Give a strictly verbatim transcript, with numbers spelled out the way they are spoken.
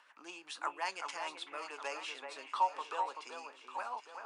leaves orangutans' motivations and culpability, well,